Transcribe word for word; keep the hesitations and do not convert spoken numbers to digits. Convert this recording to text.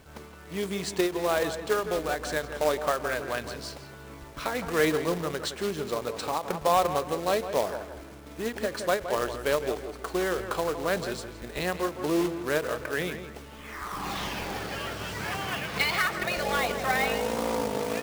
U V-stabilized durable Lexan polycarbonate lenses. High-grade aluminum extrusions on the top and bottom of the light bar. The Apex light bar is available with clear and colored lenses in amber, blue, red, or green.